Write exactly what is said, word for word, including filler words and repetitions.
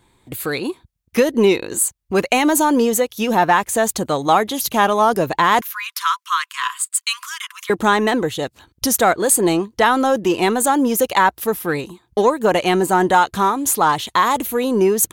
Free? Good news! With Amazon Music, you have access to the largest catalog of ad-free top podcasts included with your Prime membership. To start listening, download the Amazon Music app for free or go to amazon.com slash ad-free news